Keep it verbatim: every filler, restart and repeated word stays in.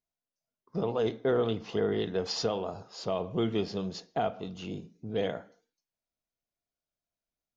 The late early period of Silla saw Buddhism's apogee there.